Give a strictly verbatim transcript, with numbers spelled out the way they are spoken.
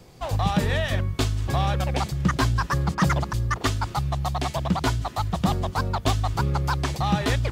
Oh, yeah. Oh, oh, yeah.